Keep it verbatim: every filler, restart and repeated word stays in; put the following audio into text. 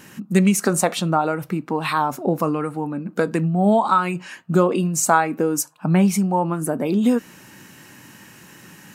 the misconception that a lot of people have of a lot of women. But the more I go inside those amazing moments that they look